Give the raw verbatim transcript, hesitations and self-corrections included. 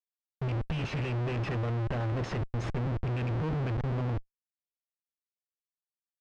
Difficile invece valutare se queste ultime riforme furono